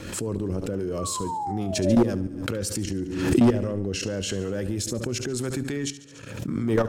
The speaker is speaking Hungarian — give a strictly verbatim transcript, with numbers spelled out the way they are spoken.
fordulhat elő az, hogy nincs egy ilyen presztízsű, ilyen rangos versenyről egész napos közvetítés, még